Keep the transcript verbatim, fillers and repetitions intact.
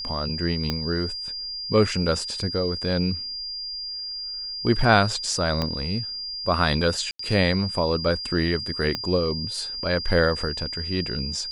Upon dreaming, Ruth motioned us to go within. We passed silently. Behind us she came, followed by three of the great globes, by a pair of her tetrahedrons.